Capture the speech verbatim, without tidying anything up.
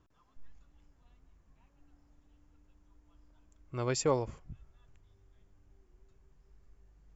новоселов